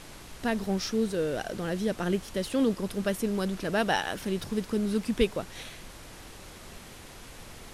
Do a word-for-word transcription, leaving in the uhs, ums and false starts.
pas grand chose dans la vie à part l'équitation, donc quand on passait le mois d'août là-bas, bah fallait trouver de quoi nous occuper quoi.